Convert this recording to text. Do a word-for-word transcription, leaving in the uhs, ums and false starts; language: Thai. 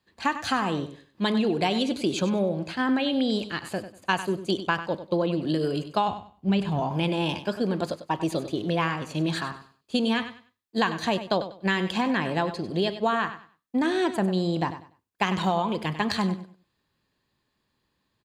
ถ้าไข่มันอยู่ได้ยี่สิบสี่ชั่วโมงถ้าไม่มีอสุจิปรากฏตัวอยู่เลยก็ไม่ท้องแน่ๆก็คือมันประสบปฏิสนธิไม่ได้ใช่ไหมคะทีเนี้ยหลังไข่ตกนานแค่ไหนเราถึงเรียกว่าน่าจะมีแบบการท้องหรือการตั้งครรภ์